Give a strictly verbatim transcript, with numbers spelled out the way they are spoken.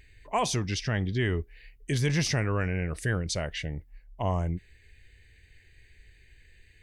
also just trying to do is they're just trying to run an interference action on